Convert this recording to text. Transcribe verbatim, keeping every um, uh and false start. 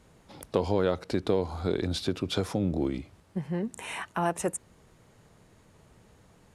toho, jak tyto instituce fungují. Mm-hmm. Ale před